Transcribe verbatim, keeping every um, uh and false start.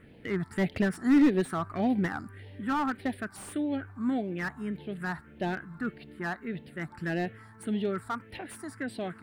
utvecklas i huvudsak av män. Jag har träffat så många introverta, duktiga utvecklare som gör fantastiska saker